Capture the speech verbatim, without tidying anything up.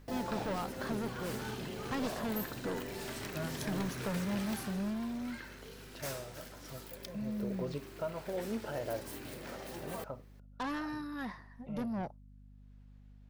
ここは家族、やはり家族と探すと思いますね。じゃあ、そう、えっと、ご実家の方に帰られてるんですね。ああ、でも、